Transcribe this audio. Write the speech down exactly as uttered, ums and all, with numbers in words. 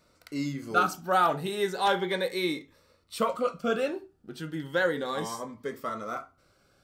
Evil. That's brown. He is either going to eat chocolate pudding, which would be very nice. Oh, I'm a big fan of that.